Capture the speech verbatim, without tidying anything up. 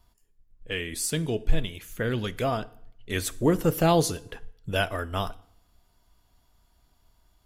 A single penny fairly got is worth a thousand that are not.